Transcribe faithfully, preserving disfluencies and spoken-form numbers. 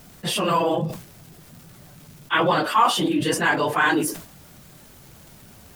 I want to caution you, just not go find these